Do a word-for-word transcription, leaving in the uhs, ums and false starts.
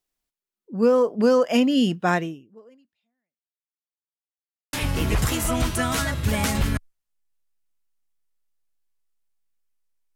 Will will anybody will any Et des prisons dans la plaine.